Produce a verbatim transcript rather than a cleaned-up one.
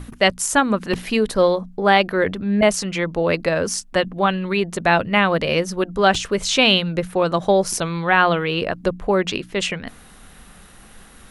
that some of the futile, laggard messenger boy ghosts that one reads about nowadays would blush with shame before the wholesome raillery of the porgy fishermen.